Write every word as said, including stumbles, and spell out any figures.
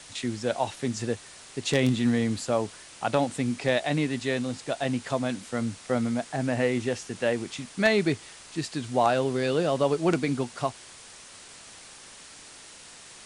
she was uh, off into the, the changing room. So I don't think uh, any of the journalists got any comment from, from Emma Hayes yesterday, which is maybe just as wild, really, although it would have been good cop